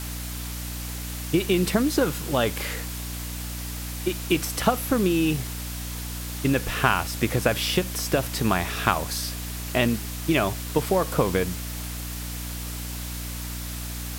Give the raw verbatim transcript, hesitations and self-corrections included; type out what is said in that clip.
In terms of, like, it, it's tough for me in the past because I've shipped stuff to my house. And, you know, before COVID,